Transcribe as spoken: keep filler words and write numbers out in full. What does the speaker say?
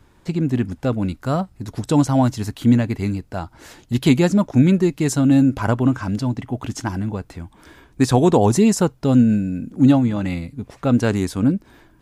책임들을 묻다 보니까 국정 상황에 대해서 기민하게 대응했다. 이렇게 얘기하지만 국민들께서는 바라보는 감정들이 꼭 그렇지는 않은 것 같아요. 근데 적어도 어제 있었던 운영위원회 국감 자리에서는